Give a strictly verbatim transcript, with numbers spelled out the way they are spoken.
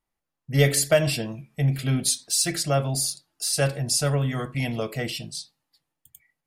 The expansion includes six levels set in several European locations.